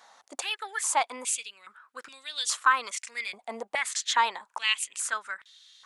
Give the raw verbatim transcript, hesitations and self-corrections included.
The table was set in the sitting room, with Marilla's finest linen and the best china, glass, and silver.